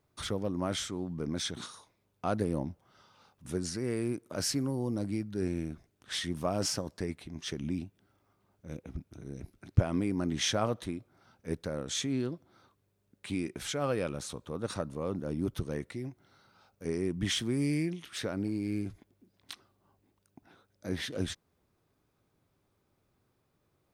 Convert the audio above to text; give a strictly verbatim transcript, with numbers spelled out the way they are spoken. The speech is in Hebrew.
לחשוב על משהו במשך עד היום, וזה, עשינו נגיד שבעה עשר טייקים שלי, פעמים אני שרתי את השיר, כי אפשר היה לעשות עוד אחד ועוד, היו טרקים, בשביל שאני...